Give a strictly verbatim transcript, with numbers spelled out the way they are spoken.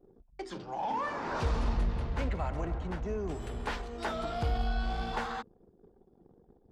It's wrong? Think about what it can do.